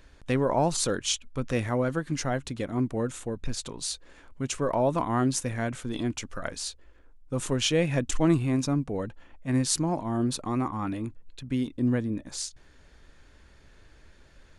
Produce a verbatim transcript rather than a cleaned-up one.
They were all searched, but they however contrived to get on board four pistols, which were all the arms they had for the enterprise. The Forget had twenty hands on board, and his small arms on the awning to be in readiness.